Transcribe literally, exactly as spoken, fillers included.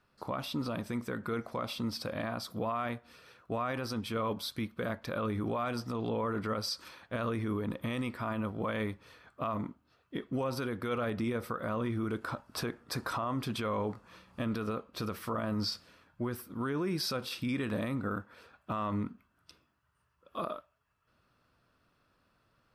questions. I think they're good questions to ask. Why why doesn't Job speak back to Elihu? Why doesn't the Lord address Elihu in any kind of way? Um, it, was it a good idea for Elihu to to to come to Job and to the to the friends with really such heated anger? Um, uh,